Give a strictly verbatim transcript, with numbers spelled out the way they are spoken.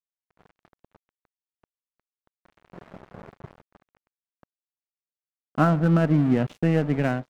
Ave Maria, cheia de graça,